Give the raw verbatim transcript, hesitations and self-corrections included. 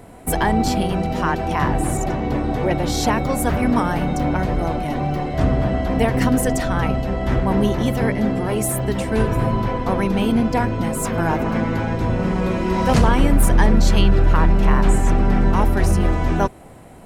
Unchained podcast, where the shackles of your mind are broken. There comes a time when we either embrace the truth or remain in darkness forever. The Lions Unchained podcast offers you the